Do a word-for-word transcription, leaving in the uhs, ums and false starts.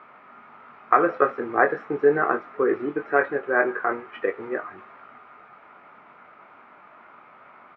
Alles, was im weitesten Sinne als Poesie bezeichnet werden kann, stecken wir ein.